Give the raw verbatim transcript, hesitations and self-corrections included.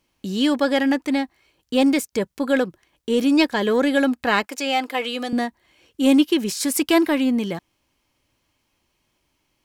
ഈ ഉപകരണത്തിന് എൻറെ സ്റ്റെപ്പുകളും എരിഞ്ഞ കലോറികളും ട്രാക്ക് ചെയ്യാൻ കഴിയുമെന്ന് എനിക്ക് വിശ്വസിക്കാൻ കഴിയുന്നില്ല!